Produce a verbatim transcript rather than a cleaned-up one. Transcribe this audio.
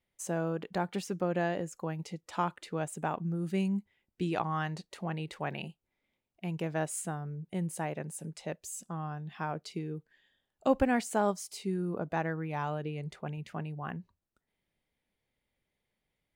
So Doctor Svoboda is going to talk to us about moving beyond twenty twenty and give us some insight and some tips on how to open ourselves to a better reality in twenty twenty-one.